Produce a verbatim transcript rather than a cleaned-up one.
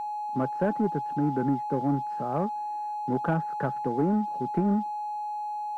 מצאתי את עצמי במסדרון צר, מוקף כפתורים, חוטים,